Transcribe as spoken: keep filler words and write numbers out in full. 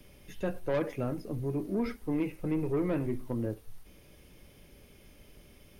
Stadt Deutschlands und wurde ursprünglich von den Römern gegründet.